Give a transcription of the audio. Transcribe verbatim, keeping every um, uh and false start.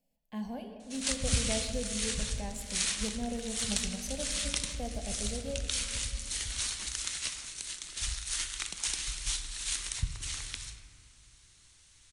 Ahoj, vítejte u dalšího dílu podcastu Jednorožec mezi nosorožci. V této epizodě